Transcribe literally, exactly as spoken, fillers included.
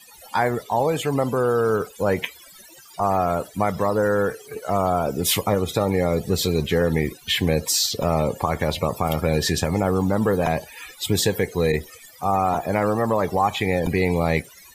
I always remember like uh, my brother. Uh, this I was telling you, I listened to Jeremy Schmidt's uh, podcast about Final Fantasy seven. I remember that specifically, uh, and I remember like watching it and being like,